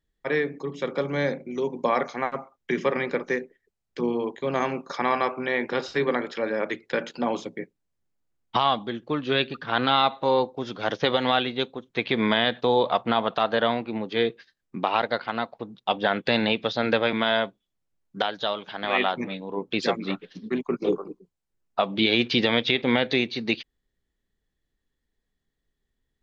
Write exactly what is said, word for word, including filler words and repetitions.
हमारे group circle में लोग बाहर खाना प्रेफर नहीं करते, तो क्यों ना हम खाना वाना अपने घर से ही बना के चला जाए अधिकतर जितना हो सके। हाँ बिल्कुल, जो है कि खाना आप कुछ घर से बनवा लीजिए। कुछ देखिए, मैं तो अपना बता दे रहा हूँ कि मुझे बाहर का खाना खुद आप जानते हैं नहीं पसंद है भाई। मैं दाल चावल खाने मैं वाला आदमी हूँ, रोटी जान सब्जी। रहा, बिल्कुल तो बिल्कुल। अब यही चीज हमें चाहिए, तो मैं तो ये चीज देखी